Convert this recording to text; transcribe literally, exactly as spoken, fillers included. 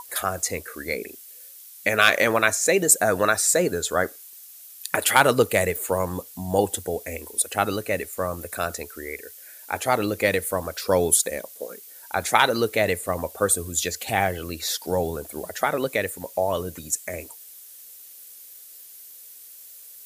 content creating. And I and when I say this, uh, when I say this, right, I try to look at it from multiple angles. I try to look at it from the content creator. I try to look at it from a troll standpoint. I try to look at it from a person who's just casually scrolling through. I try to look at it from all of these angles.